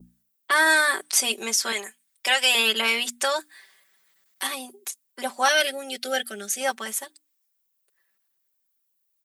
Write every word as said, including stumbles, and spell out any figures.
Ah, sí, me suena. Creo que lo he visto. Ay, ¿lo jugaba algún youtuber conocido, puede ser?